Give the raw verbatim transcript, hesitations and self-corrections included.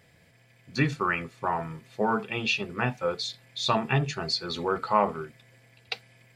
Differing from Fort Ancient methods, some entrances were covered.